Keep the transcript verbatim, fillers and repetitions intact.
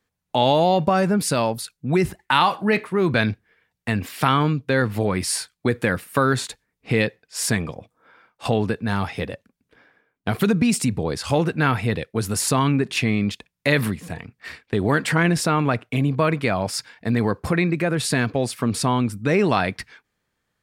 all by themselves without Rick Rubin and found their voice with their first hit single, Hold It Now, Hit It. Now, for the Beastie Boys, Hold It Now, Hit It was the song that changed everything. They weren't trying to sound like anybody else, and they were putting together samples from songs they liked